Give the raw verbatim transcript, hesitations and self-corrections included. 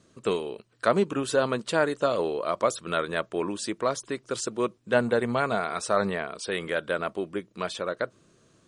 Tuh, kami berusaha mencari tahu apa sebenarnya polusi plastik tersebut dan dari mana asalnya, sehingga dana publik masyarakat